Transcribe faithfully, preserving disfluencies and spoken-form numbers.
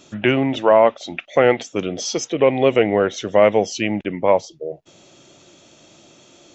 dunes, rocks, and plants that insisted on living where survival seemed impossible.